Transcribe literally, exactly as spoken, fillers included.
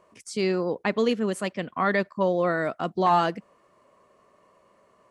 to, I believe it was like an article or a blog